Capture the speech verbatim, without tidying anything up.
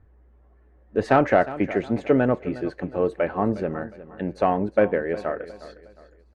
The soundtrack features instrumental pieces composed by Hans Zimmer and songs by various artists.